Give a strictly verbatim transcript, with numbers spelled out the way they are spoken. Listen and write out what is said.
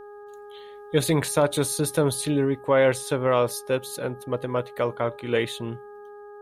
Using such a system still requires several steps and mathematical calculation.